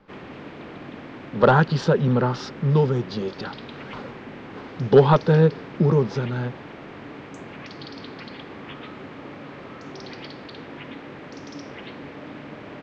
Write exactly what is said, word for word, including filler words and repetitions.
Vráti sa im raz nové dieťa. Bohaté, urodzené.